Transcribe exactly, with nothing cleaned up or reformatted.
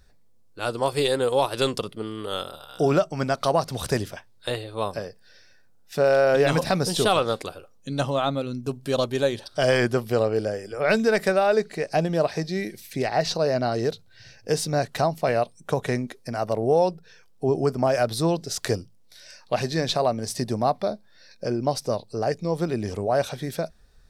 هذا ما في أنا واحد انطرد من ولا ومن نقابات مختلفة. ايه فاهم. ايه فيعني متحمس ان شاء الله نطلع له. انه عمل دبر بليل. ايه دبر بليل. وعندنا كذلك انمي راح يجي في عشرة يناير اسمه Campfire Cooking in Other World with My Absurd Skill. راح يجينا ان شاء الله من استديو مابا. المصدر لايت نوفل اللي رواية خفيفة